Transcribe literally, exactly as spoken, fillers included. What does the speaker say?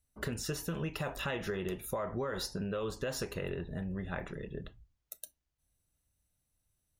consistently kept hydrated fared worse than those desiccated and rehydrated.